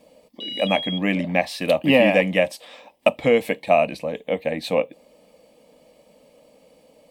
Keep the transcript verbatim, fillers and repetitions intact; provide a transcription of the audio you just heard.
and that can really mess it up. If yeah. you then get a perfect card, it's like, okay, so